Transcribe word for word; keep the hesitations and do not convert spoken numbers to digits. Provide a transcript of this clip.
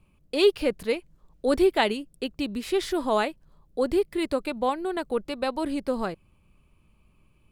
এই ক্ষেত্রে, 'অধিকারী' একটি বিশেষ্য হওয়ায় 'অধিকৃত'কে বর্ণনা করতে ব্যবহৃত হয়।